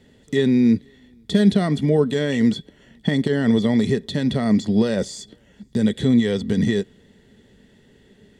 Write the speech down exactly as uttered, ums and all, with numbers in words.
In ten times more games, Hank Aaron was only hit ten times less than Acuna has been hit